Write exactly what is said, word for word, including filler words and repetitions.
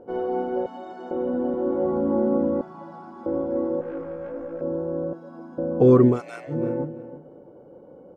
Ormanın